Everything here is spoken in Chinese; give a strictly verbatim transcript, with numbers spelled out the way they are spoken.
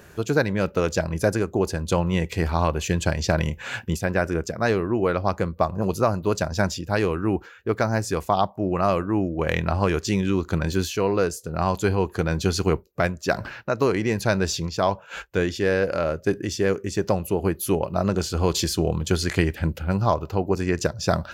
就算你没有得奖，你在这个过程中你也可以好好的宣传一下你你参加这个奖，那有入围的话更棒。因为我知道很多奖项其实它有入又刚开始有发布，然后有入围，然后有进入可能就是 shortlist， 然后最后可能就是会有颁奖，那都有一连串的行销的一些呃这一些一些动作会做。那那个时候其实我们就是可以很很好的透过这些奖项